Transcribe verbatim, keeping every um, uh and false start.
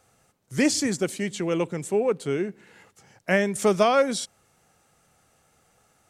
This is the future we're looking forward to. And for those